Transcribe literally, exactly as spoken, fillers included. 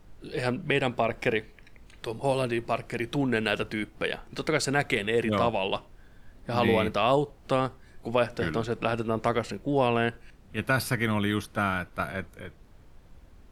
eihän meidän Parkeri, Tom Hollandin Parkeri tunne näitä tyyppejä. Totta kai se näkee ne eri Joo. tavalla ja haluaa niin. niitä auttaa, kun vaihtoehto on se, että lähetetään takaisin kuoleen. Ja tässäkin oli just tämä, että et, et,